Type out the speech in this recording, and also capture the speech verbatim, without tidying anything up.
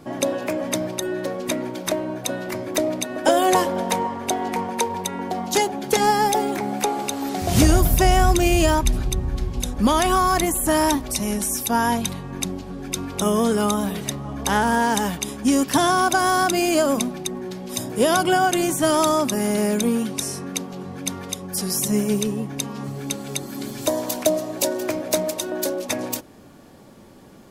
You fill me up, my heart is satisfied. Oh Lord, ah, you cover me, oh, your glory's all there is to see.